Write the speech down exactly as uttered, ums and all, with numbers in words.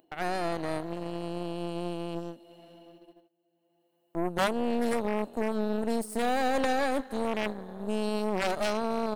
العالمين أبلغكم رسالات ربي وأنصر